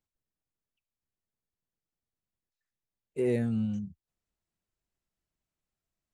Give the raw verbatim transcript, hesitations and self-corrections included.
Em,